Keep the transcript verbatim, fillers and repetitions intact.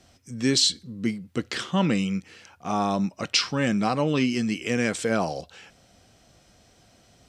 this be becoming um, a trend, not only in the N F L,